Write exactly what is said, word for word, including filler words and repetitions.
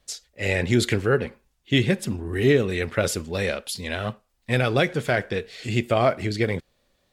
and he was converting. He hit some really impressive layups, you know? And I like the fact that he thought he was getting